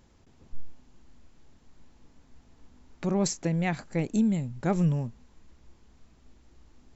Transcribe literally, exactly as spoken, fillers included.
просто мягкое имя гавно